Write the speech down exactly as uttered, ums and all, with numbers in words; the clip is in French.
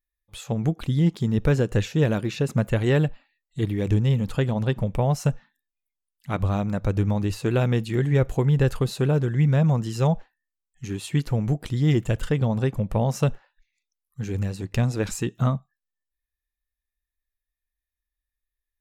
Son bouclier qui n'est pas attaché à la richesse matérielle et lui a donné une très grande récompense. Abraham n'a pas demandé cela, mais Dieu lui a promis d'être cela de lui-même en disant « Je suis ton bouclier et ta très grande récompense ». Genèse quinze, verset un.